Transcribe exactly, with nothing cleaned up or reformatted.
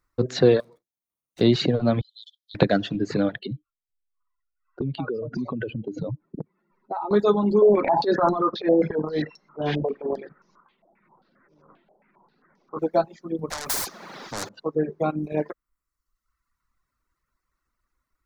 হচ্ছে এই শিরোনামে একটা গান শুনতেছিলাম আর কি। তুমি কি করো? তুমি কোনটা শুনতেছো? আমি তো বন্ধু অ্যাশেজ আমার হচ্ছে ফেভারিট ব্যান্ড বলতে গেলে। ওদের গানই শুনি মোটামুটি। ওদের গান